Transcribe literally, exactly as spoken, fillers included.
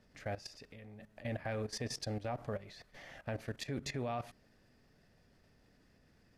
interest in, in how systems operate. And for too, too often,